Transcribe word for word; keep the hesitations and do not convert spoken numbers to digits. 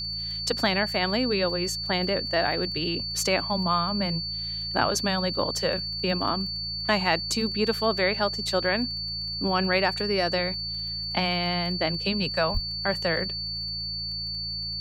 To plan our family, we always planned it that I would be stay-at-home mom, and that was my only goal, to be a mom. I had two beautiful, very healthy children, one right after the other, and then came Nico, our third.